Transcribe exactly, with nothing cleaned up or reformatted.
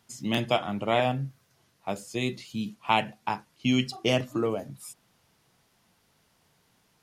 Samantha and Ryan has said he had a huge influence.